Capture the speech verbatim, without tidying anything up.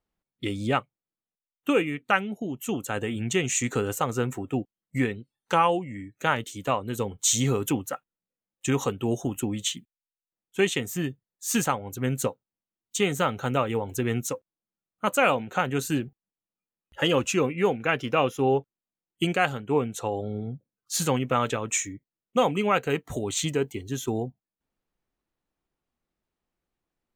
也一样，对于单户住宅的营建许可的上升幅度远高于刚才提到那种集合住宅，就有很多户住一起，所以显示市场往这边走，建商看到也往这边走。那再来我们看就是很有趣哦，因为我们刚才提到说应该很多人从市中心搬到郊区，那我们另外可以剖析的点是说，